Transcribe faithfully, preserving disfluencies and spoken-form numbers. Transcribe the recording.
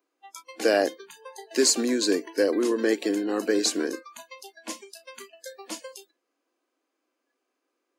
that this music that we were making in our basement